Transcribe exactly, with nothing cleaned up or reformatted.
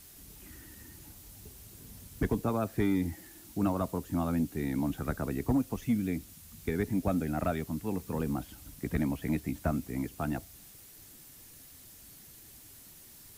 Me contaba hace una hora aproximadamente Montserrat Caballé, ¿cómo es posible que de vez en cuando en la radio, con todos los problemas que tenemos en este instante en España,